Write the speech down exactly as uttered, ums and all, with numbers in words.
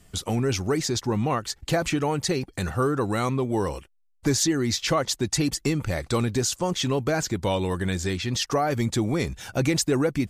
owner's racist remarks captured on tape and heard around the world. The series charts the tape's impact on a dysfunctional basketball organization striving to win against their reputation